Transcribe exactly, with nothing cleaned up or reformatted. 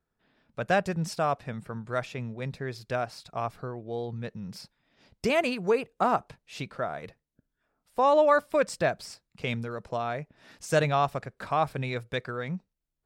But that didn't stop him from brushing winter's dust off her wool mittens. "Danny, wait up!" she cried. "Follow our footsteps," came the reply, setting off a cacophony of bickering.